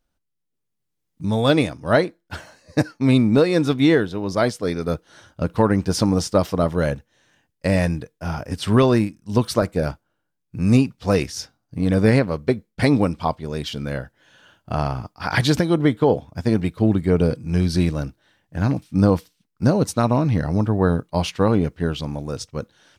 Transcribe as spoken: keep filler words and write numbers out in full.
millennium, right? I mean, millions of years it was isolated, uh, according to some of the stuff that I've read. And uh, it's really looks like a neat place. You know, they have a big penguin population there. Uh, I just think it would be cool. I think it'd be cool to go to New Zealand. And I don't know if, no, it's not on here. I wonder where Australia appears on the list, but